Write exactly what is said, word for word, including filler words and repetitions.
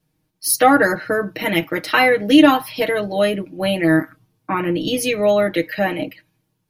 Starter Herb Pennock retired leadoff hitter Lloyd Waner on an easy roller to Koenig.